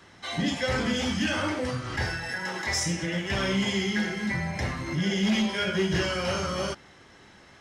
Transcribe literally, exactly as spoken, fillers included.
Picadillo, si quem aí, picadillo.